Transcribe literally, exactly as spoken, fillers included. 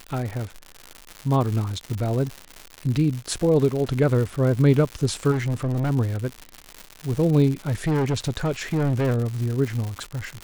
I have modernized the ballad, indeed spoiled it altogether, for I have made up this version from the memory of it, with only, I fear, just a touch here and there of the original expression.